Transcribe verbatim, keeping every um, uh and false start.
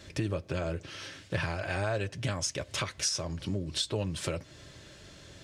att det här, det här är ett ganska tacksamt motstånd för att